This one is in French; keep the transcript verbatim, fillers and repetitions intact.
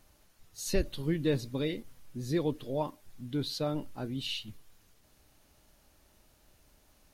sept rue d'Esbret, zéro trois, deux cents à Vichy